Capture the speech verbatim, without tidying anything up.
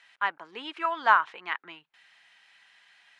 I believe you're laughing at me.